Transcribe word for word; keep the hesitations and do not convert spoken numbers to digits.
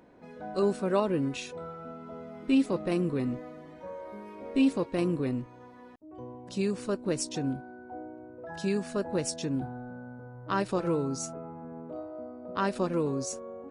O for orange. P for penguin. P for penguin. Q for question. Q for question. I for rose. I for rose.